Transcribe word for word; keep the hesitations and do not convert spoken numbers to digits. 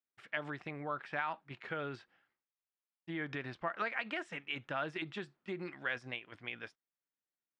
if everything works out because Theo did his part. Like, I guess it, it does. It just didn't resonate with me this